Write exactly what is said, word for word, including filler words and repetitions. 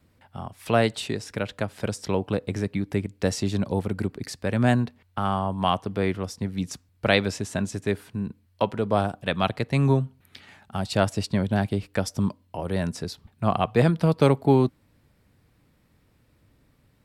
Uh, Fletch je zkrátka First Locally Executed Decision Over Group Experiment a má to být vlastně víc privacy sensitive obdoba remarketingu a částečně možná nějakých custom audiences. No a během tohoto roku